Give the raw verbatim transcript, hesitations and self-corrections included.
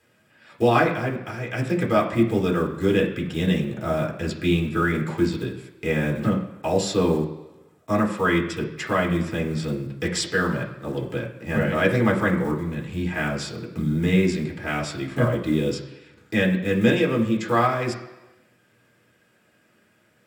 Well, I I I I think about people that are good at beginning, uh, as being very inquisitive and Huh. also unafraid to try new things and experiment a little bit, and Right. I think of my friend Gordon, and he has an amazing capacity for ideas, and and many of 'em he tries